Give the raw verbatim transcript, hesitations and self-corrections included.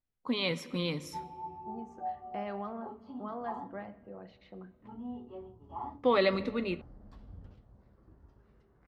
Conheço, conheço. Isso. É One, One Last Breath, eu acho que chama. Pô, ele é muito bonito.